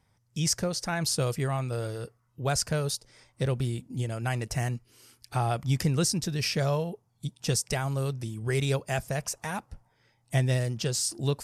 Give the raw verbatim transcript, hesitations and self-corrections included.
East Coast time. So if you're on the West Coast, it'll be, you know, nine to ten. Uh, you can listen to the show. Just download the Radio F X app and then just look